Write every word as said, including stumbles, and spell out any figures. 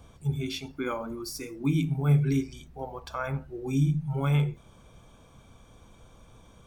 In Haitian Creole, you will say, oui, moi vle li. One more time, oui, moi